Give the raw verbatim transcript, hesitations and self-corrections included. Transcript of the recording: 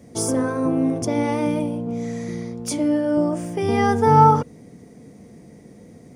Someday to feel the